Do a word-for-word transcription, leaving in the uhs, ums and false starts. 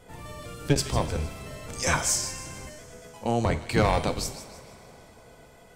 Fist pumping. Yes! Oh my god, that was...